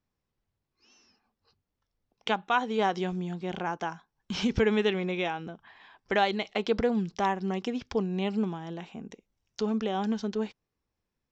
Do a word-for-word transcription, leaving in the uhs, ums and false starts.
Capaz diga, Dios mío, qué rata. Y pero me termine quedando. Pero hay, hay que preguntar, no hay que disponer nomás de la gente. Tus empleados no son tus